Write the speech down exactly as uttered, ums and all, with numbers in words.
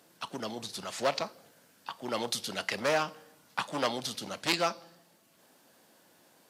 Hakuna mtu tunafuata, hakuna mtu tunakemea, hakuna mtu tunapiga.